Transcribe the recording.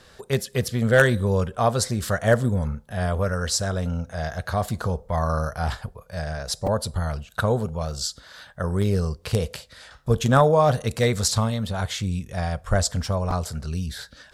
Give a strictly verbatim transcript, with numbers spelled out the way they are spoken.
It's it's been very good, obviously, for everyone, uh, whether they're selling a, a coffee cup or a, a sports apparel. COVID was a real kick. But you know what? It gave us time to actually uh, press Control Alt and Delete